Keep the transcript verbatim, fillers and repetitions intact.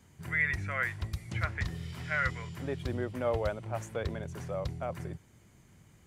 Really sorry, traffic terrible. Literally moved nowhere in the past thirty minutes or so, absolutely